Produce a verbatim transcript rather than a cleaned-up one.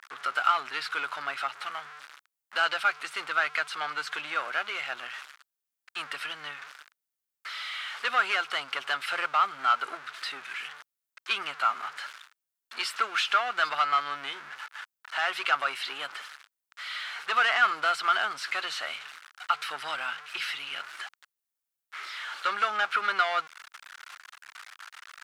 att det aldrig skulle komma ifatt honom. Det hade faktiskt inte verkat som om det skulle göra det heller. Inte förrän nu. Det var helt enkelt en förbannad otur. Inget annat. I storstaden var han anonym. Här fick han vara i fred. Det var det enda som han önskade sig. Att få vara i fred. De långa promenad